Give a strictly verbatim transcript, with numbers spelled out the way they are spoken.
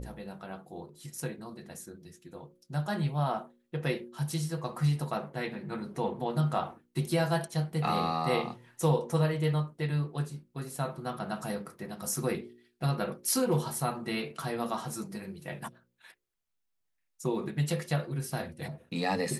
食べながらこうひっそり飲んでたりするんですけど、中にはやっぱりはちじとかくじとか大学に乗るともうなんか出来上がっちゃってて、で、あそう、隣で乗ってるおじ、おじさんとなんか仲良くて、なんかすごい、なんだろう、通路挟んで会話が弾んでるみたいな。そうで、めちゃくちゃうるさいみたいな。あ、嫌です